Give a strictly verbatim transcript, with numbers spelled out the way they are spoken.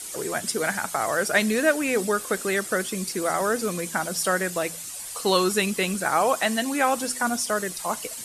We went two and a half hours. I knew that we were quickly approaching two hours when we kind of started like closing things out. And then we all just kind of started talking.